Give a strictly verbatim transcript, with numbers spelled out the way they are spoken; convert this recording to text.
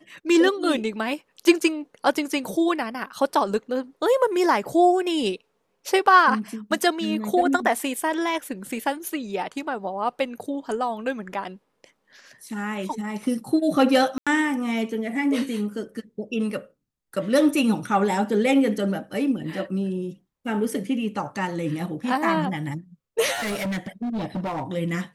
มีเรื่องอื่นอีกไหมจริงๆเอาจริงๆคู่นั้นอ่ะเขาเจาะลึกเลยเอ้ยมันมีหลายคู่นี่ใช่ป่ะจริงมันจะมีๆมันคู่ก็มีตั้งแต่ซีซั่นแรกถึงซีซั่นสี่อ่ะที่หมายบอกว่าเป็นคู่พระรองด้วยเหมือนกันใช่ของใช่คือคู่เขาเยอะมากไงจนกระทั่งจริงๆคือคืออินกับกับเรื่องจริงของเขาแล้วจนเล่นกันจนแบบเอ้ยเหมือนกับมีความรู้สึกที่ดีต่อกันอะไรอย่างเงี้ยโหพี่อ่ตามขนาดานั้นใจอนาโตมีอยากจะบอกเลยนะ